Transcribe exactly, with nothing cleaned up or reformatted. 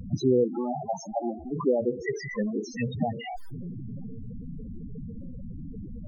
Así que los jugadores exigentes en España.